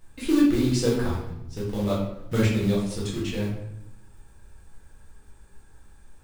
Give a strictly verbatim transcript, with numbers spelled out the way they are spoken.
If you would be so kind, said Paula, motioning the officer to a chair.